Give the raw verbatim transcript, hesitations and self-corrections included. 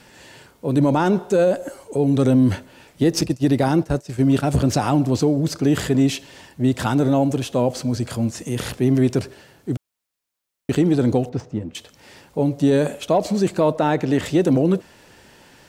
Und im Moment, äh, unter dem jetzigen Dirigent, hat sie für mich einfach einen Sound, der so ausgeglichen ist, wie keiner anderen Stabsmusik. Und ich bin immer wieder, ich immer wieder ein Gottesdienst. Und die Stabsmusik geht eigentlich jeden Monat.